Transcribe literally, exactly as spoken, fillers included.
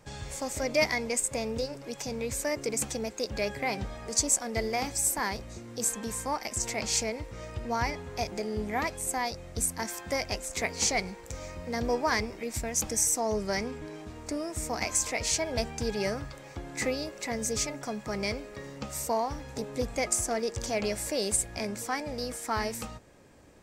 For further understanding, we can refer to the schematic diagram, which is on the left side is before extraction, while at the right side is after extraction. Number one refers to solvent, two for extraction material, three transition component, four depleted solid carrier phase, and finally five